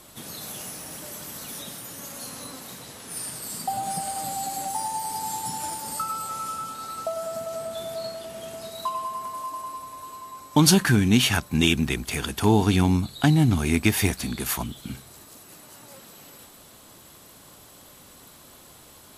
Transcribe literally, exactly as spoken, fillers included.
Unser König hat neben dem Territorium eine neue Gefährtin gefunden.